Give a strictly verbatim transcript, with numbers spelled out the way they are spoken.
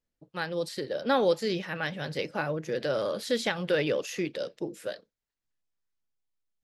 蛮多次的。那我自己还蛮喜欢这一块，我觉得是相对有趣的部分。